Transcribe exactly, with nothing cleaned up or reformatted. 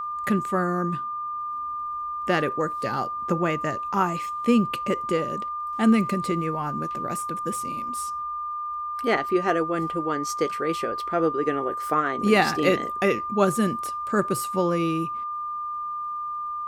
confirm that it worked out the way that I think it did, and then continue on with the rest of the seams. Yeah, if you had a one-to-one stitch ratio, it's probably going to look fine when yeah, you steam it. Yeah, it wasn't purposefully